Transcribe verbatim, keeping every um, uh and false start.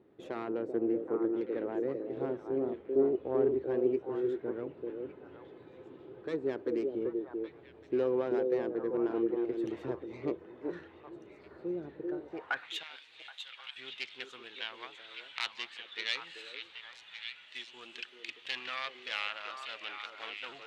शाल और Sandeep photo click करवा रहे हैं। यहाँ से मैं आपको और दिखाने की कोशिश कर रहा हूँ। कैसे यहाँ पे देखिए लोग बाग आते हैं, यहाँ पे देखो नाम लिख के चले जाते हैं। तो यहाँ पे काफी अच्छा अच्छा व्यू देखने को मिल रहा होगा, आप देख सकते हैं गाइस। देखो अंदर कितना प्यारा सा बन रहा है, मतलब